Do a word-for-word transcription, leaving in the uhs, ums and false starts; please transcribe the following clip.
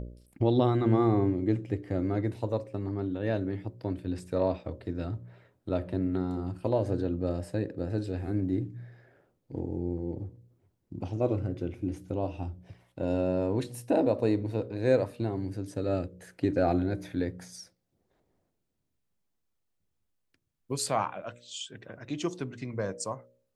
والله أنا ما قلت لك ما قد حضرت لأنهم العيال ما يحطون في الاستراحة وكذا. لكن آه، خلاص أجل بسي- بسجله عندي وبحضرها أجل في الاستراحة. أه وش تتابع طيب مس- غير أفلام ومسلسلات كذا على نتفليكس؟ بص، ع- أكيد اكيد شفت بريكنج باد، صح؟